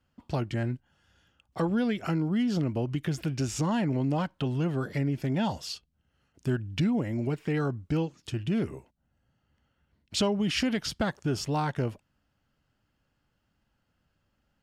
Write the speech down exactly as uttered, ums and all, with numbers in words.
plugged in are really unreasonable because the design will not deliver anything else. They're doing what they are built to do. So we should expect this lack of